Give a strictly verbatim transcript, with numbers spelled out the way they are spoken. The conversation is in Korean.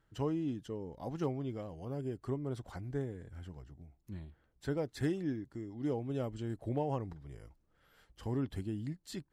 저희 저 아버지 어머니가 워낙에 그런 면에서 관대하셔가지고 네. 제가 제일 그 우리 어머니 아버지에게 고마워하는 부분이에요. 저를 되게 일찍